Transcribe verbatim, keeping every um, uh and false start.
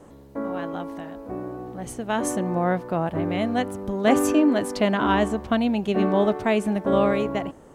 Oh, I love that. Less of us and more of God. Amen. Let's bless him. Let's turn our eyes upon him and give him all the praise and the glory that